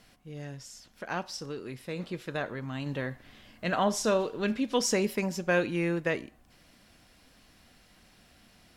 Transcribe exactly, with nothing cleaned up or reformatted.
Yes, for, absolutely. Thank you for that reminder. And also, when people say things about you that